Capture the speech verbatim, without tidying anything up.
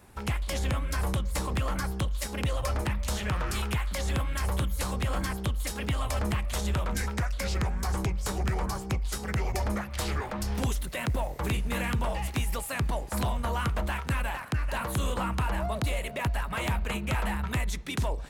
Как не живем, нас тут всех убило, нас тут всех прибило, вот так и живем. Как не живем, нас тут всех убило, нас тут всех прибило, вот так и живем. Как не живем, нас тут всех убило, нас тут всех прибило, вот так и живем. Push to tempo, в ритме Рэмбо, спиздил сэмпл, словно лампа, так надо. Танцую ламбада, вон те ребята, моя бригада. Magic people,